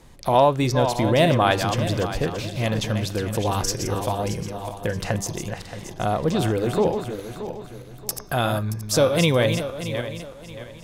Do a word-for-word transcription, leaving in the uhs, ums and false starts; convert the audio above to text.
all of these notes be randomized in terms of their pitch and in terms of their velocity or volume, their intensity, uh, which is really cool. Um, so anyway,